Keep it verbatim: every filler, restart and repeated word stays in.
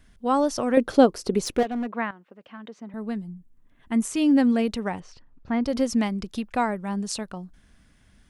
Wallace ordered cloaks to be spread on the ground for the Countess and her women, and seeing them laid to rest, planted his men to keep guard round the circle.